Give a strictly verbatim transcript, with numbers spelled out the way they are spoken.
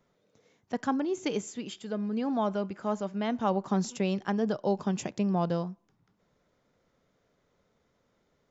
the company said it switched to the new model because of manpower constraint under the old contracting model